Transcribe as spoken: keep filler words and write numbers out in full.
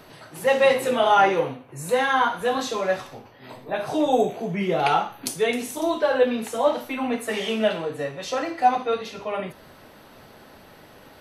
זה בעצם הרעיון, זה, זה מה שהולך פה. לקחו קובייה וניסרו אותה למנסרות, אפילו מציירים לנו את זה, ושואלים כמה פאות יש לכל המנסרות.